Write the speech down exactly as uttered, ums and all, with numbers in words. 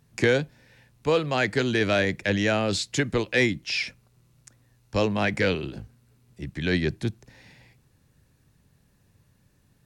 que Paul Michael Lévesque, alias Triple H. Paul Michael. Et puis là, il y a tout...